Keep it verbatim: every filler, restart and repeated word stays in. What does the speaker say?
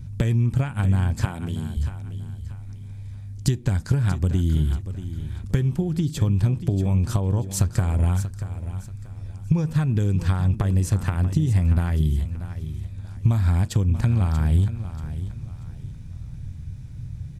เป็นพระอนาคามีจิตตคฤหบดีเป็นผู้ที่ชนทั้งปวงเคารพสักการะเมื่อท่านเดินทางไปในสถานที่แห่งใดมหาชนทั้งหลาย